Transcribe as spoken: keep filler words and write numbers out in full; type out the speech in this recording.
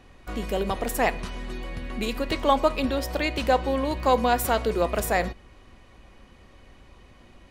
tiga puluh lima persen. Diikuti kelompok industri tiga puluh koma dua belas persen.